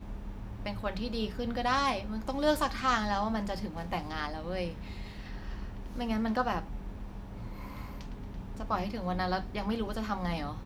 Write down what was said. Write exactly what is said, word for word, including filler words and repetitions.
เป็นคนที่ดีขึ้นก็ได้มึงต้องเลือกสักทางแล้วว่ามันจะถึงวันแต่งงานแล้วเว้ยไม่งั้นมันก็แบบจะปล่อยให้ถึงวันนั้นแล้วยังไม่รู้ว่าจะทำไงหรอ